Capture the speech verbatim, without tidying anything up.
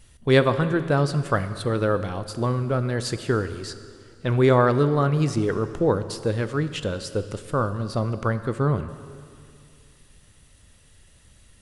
We have a hundred thousand francs or thereabouts loaned on their securities, and we are a little uneasy at reports that have reached us that the firm is on the brink of ruin.